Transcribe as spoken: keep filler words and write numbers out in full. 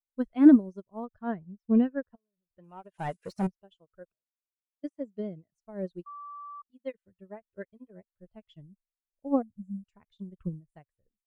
With animals of all kinds, whenever color has been modified for some special purpose, this has been, as far as we can, either for direct or indirect protection, or as an attraction between the sexes.